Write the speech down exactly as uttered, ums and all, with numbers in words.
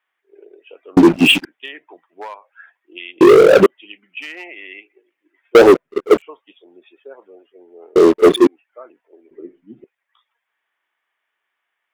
euh, un certain nombre de difficultés pour pouvoir et, euh, adopter les budgets et faire les choses qui sont nécessaires dans un conseil municipal et pour une collectivité.